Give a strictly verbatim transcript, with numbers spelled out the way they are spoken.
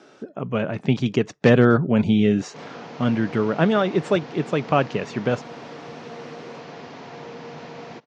but I think he gets better when he is under duress. I mean, like, it's like it's like podcasts. Your best